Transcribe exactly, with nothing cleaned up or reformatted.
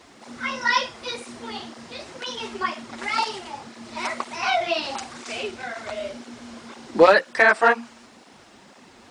I like this swing. This swing is my favorite. Favorite. Favorite. What, Catherine?